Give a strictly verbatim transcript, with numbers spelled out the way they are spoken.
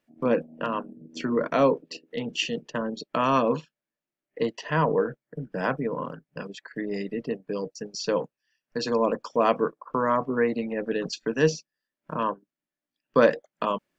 but um, throughout ancient times of a tower in Babylon that was created and built. And so there's a lot of corroborating evidence for this. Um, but um,